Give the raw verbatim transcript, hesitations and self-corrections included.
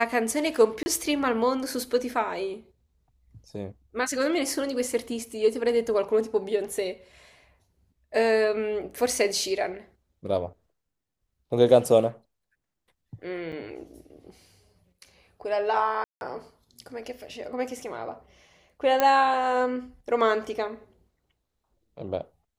la canzone con più stream al mondo su Spotify. Sì. Ma secondo me nessuno di questi artisti, io ti avrei detto qualcuno tipo Beyoncé. Ehm, forse Ed Sheeran. Brava. Con che canzone? Mm, quella là. Com'è che faceva? Com'è che si chiamava? Quella là romantica. Vabbè.